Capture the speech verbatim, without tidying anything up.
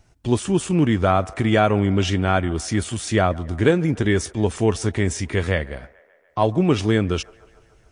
Pela sua sonoridade criaram um imaginário a si associado de grande interesse pela força que em si carrega. Algumas lendas